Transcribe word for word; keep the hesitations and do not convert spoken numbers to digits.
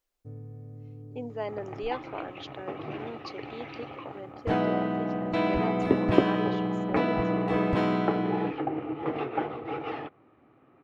In seinen Lehrveranstaltungen zur Ethik orientierte er sich an relativ moralischen Vorlesungen.